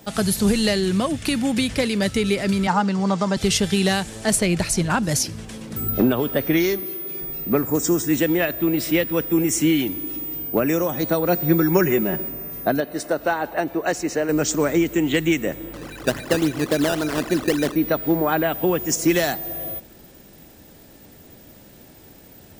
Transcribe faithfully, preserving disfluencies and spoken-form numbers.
قد استهل الموكب بكلمة لأمين عام المنظمة الشغيلة السيد حسين العباسي. إنه تكريم بالخصوص لجميع التونسيات والتونسيين ولروح ثورتهم الملهمة التي استطاعت أن تؤسس لمشروعية جديدة تختلف تماما عن تلك التي تقوم على قوة السلاح